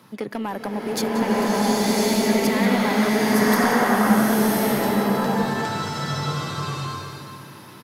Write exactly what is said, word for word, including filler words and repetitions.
இருக்க மறக்காம போய் செக் பண்ணிக்கோங்க. என்னோட சேனலை மறக்காம சப்ஸ்கிரைப் பண்ணிக்கோங்க.